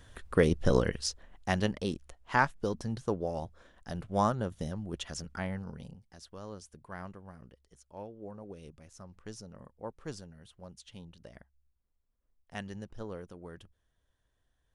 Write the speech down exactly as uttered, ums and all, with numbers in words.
gray pillars, and an eighth, half built into the wall, and one of them which has an iron ring, as well as the ground around it, is all worn away by some prisoner or prisoners once chained there. And in the pillar the word